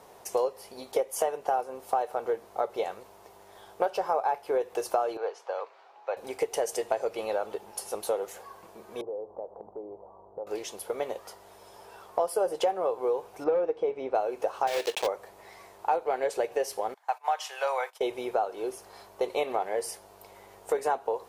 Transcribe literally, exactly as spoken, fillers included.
vote, you get seven thousand five hundred R P M. I'm not sure how accurate this value is though, but you could test it by hooking it up to some sort of meter that can read revolutions per minute. Also, as a general rule, the lower the K V value, the higher the torque. Outrunners like this one have much lower K V values than inrunners. For example,